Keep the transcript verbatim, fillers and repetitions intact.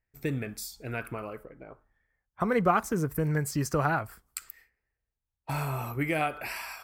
Thin Mints, and that's my life right now. How many boxes of Thin Mints do you still have? Oh, we got